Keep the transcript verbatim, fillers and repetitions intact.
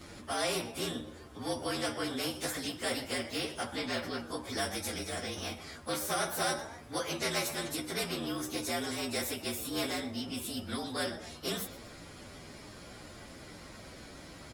आए दिन वो कोई ना कोई नई तख्लीकारी करके अपने नेटवर्क को फैलाते चले जा रहे हैं। और साथ साथ वो इंटरनेशनल जितने भी न्यूज़ के चैनल हैं जैसे कि C N N, B B C, Bloomberg, इन